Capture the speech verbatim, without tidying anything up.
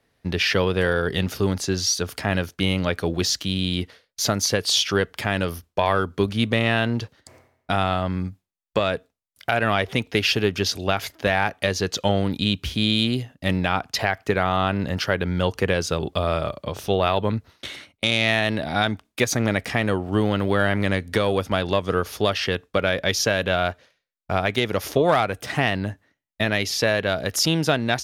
to show their influences of kind of being like a whiskey Sunset Strip kind of bar boogie band. Um, but I don't know. I think they should have just left that as its own E P and not tacked it on and tried to milk it as a a, a full album. And I guess I'm going to kind of ruin where I'm going to go with my Love It or Flush It. But I, I said uh, uh, I gave it a four out of ten. And I said, uh, it seems unnecessary